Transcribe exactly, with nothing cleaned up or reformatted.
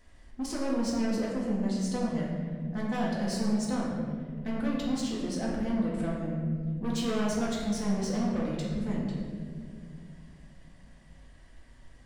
Mister Willis knows everything that is done here, and that as soon as done, and great mischief is apprehended from him, which you are as much concerned as anybody to prevent.